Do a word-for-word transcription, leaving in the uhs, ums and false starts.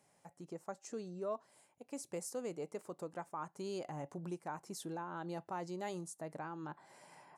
che faccio io e che spesso vedete fotografati, eh, pubblicati sulla mia pagina Instagram.